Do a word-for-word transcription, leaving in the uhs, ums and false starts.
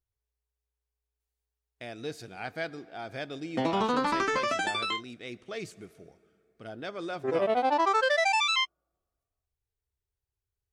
And listen, I've had to, I've had to leave, I shouldn't say places, I've had to leave a place before, but I never left God.